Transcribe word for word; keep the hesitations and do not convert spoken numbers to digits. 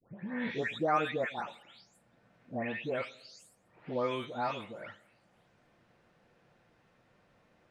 It's got to get out. And it just flows out of there.